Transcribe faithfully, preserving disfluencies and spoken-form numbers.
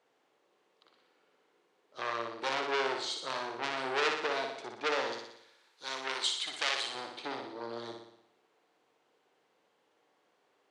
Um, that was, uh, when I wrote that today, that was two thousand eighteen when I